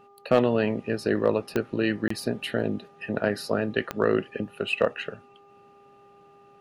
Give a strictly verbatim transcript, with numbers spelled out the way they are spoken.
Tunneling is a relatively recent trend in Icelandic road infrastructure.